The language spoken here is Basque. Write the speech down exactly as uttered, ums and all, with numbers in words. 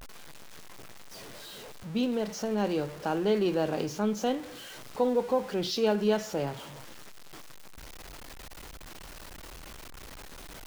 Bi mertzenario talde liderra izan zen Kongoko krisialdia zehar.